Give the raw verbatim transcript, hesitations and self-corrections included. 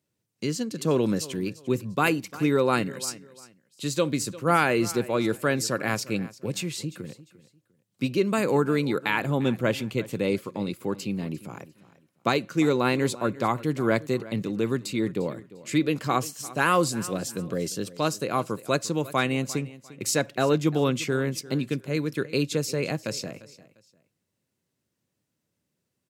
isn't a total mystery with bite clear aligners. Just don't be surprised if all your friends start asking, what's your secret? Begin by ordering your at-home impression kit today for only fourteen ninety-five. Bite clear aligners are doctor-directed and delivered to your door. Treatment costs thousands less than braces, plus they offer flexible financing, accept eligible insurance, and you can pay with your H S A F S A.